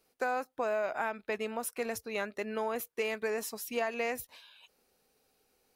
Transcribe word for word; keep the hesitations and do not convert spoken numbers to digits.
Pues, um, pedimos que el estudiante no esté en redes sociales